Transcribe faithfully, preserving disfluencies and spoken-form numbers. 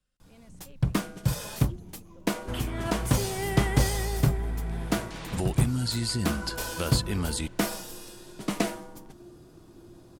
Wo immer Sie sind, was immer Sie